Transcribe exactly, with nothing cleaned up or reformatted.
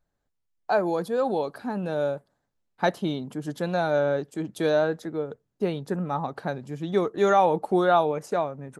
哎，我觉得我看的还挺，就是真的，就是觉得这个电影真的蛮好看的，就是又又让我哭又让我笑的那种。